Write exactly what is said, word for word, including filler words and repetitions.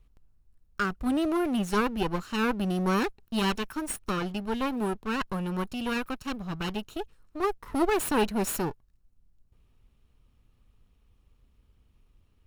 আপুনি মোৰ নিজৰ ব্যৱসায়ৰ বিনিময়ত ইয়াত এখন ষ্টল দিবলৈ মোৰ পৰা অনুমতি লোৱাৰ কথা ভবা দেখি মই খুব আচৰিত হৈছোঁ।